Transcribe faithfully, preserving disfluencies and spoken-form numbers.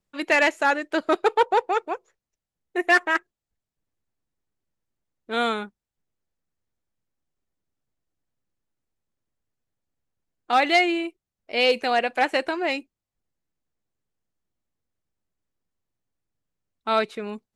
interessado e tu. Ah, olha aí. Ei, então era pra ser também. Ótimo.